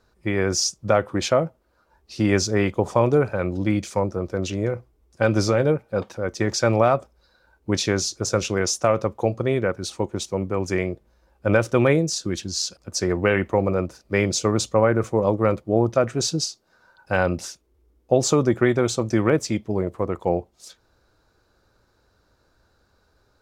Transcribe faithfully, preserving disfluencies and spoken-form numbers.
is Doug Richard. He is a co-founder and lead front-end engineer and designer at uh, T X N Lab, which is essentially a startup company that is focused on building N F domains, which is, let's say, a very prominent name service provider for Algorand wallet addresses, and also the creators of the Red Sea pooling protocol.